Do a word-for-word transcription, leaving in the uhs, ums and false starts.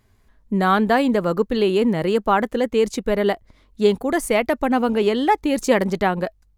நான் தான் இந்த வகுப்பிலேயே நெறைய பாடத்துல தேர்ச்சி பெறல. என் கூட சேட்ட பண்ணவங்க எல்லாம் தேர்ச்சி அடைஞ்சுட்டாங்க.